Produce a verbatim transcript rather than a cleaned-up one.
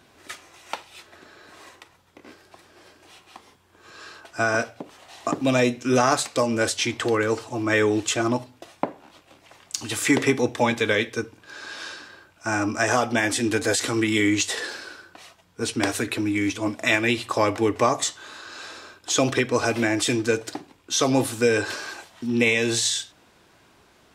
Uh, when I last done this tutorial on my old channel, a few people pointed out that um, I had mentioned that this can be used, this method can be used on any cardboard box. Some people had mentioned that some of the N E S